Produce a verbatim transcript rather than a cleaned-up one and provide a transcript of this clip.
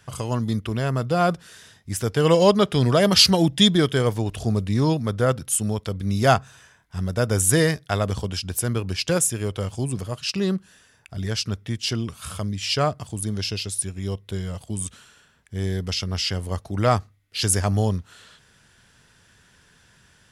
האחרון בנתוני המדד, הסתתר לו עוד נתון, אולי המשמעותי ביותר עבור תחום הדיור, מדד תשומות הבנייה. המדד הזה עלה בחודש דצמבר בשתי עשיריות האחוז, ובכך השלים עלייה שנתית של חמישה אחוזים ושש עשיריות האחוז בשנה שעברה כולה, שזה המון.